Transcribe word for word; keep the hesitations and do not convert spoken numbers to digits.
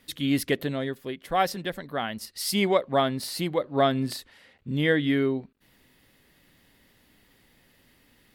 skis, get to know your fleet, try some different grinds, see what runs, see what runs near you.